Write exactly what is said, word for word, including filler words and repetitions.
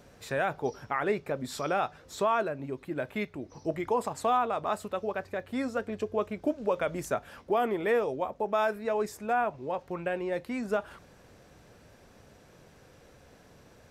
yako, alaika bisala, swala ndiyo kila kitu. Ukikosa swala basi utakuwa katika kiza kilichokuwa kikubwa kabisa. Kwani leo wapo baadhi ya Waislamu wapo ndani ya kiza